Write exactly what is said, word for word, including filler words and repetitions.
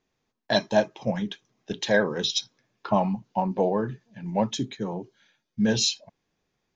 At that point, the terrorists come on board and want to kill Miss